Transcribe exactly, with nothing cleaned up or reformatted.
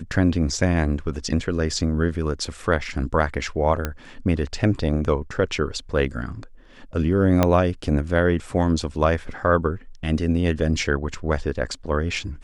The trending sand, with its interlacing rivulets of fresh and brackish water, made a tempting though treacherous playground, alluring alike in the varied forms of life it harbored and in the adventure which whetted exploration.